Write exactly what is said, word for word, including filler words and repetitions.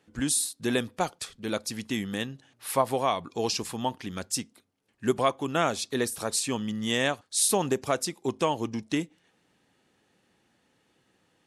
plus de l'impact de l'activité humaine favorable au réchauffement climatique. Le braconnage et l'extraction minière sont des pratiques autant redoutées